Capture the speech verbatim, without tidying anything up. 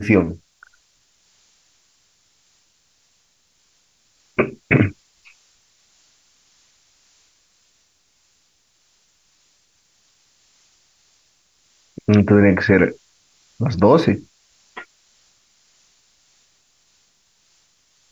atención. Tendrían que ser las doce.